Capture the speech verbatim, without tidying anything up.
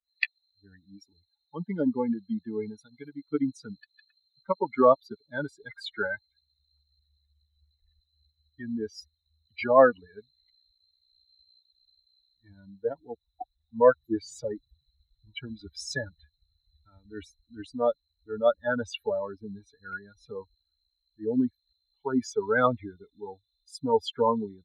very easily. One thing I'm going to be doing is I'm going to be putting some, a couple drops of anise extract in this jar lid, and that will mark this site in terms of scent. Uh, there's, there's not, there are not anise flowers in this area, so the only place around here that will smell strongly of